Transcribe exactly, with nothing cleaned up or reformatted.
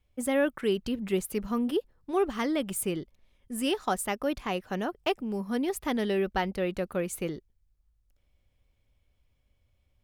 মেনেজাৰৰ ক্ৰিয়েটিভ দৃষ্টিভংগী মোৰ ভাল লাগিছিল, যিয়ে সঁচাকৈ ঠাইখনক এক মোহনীয় স্থানলৈ ৰূপান্তৰিত কৰিছিল।